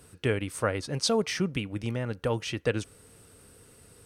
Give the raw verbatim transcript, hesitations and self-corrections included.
dirty phrase, and so it should be with the amount of dog shit that is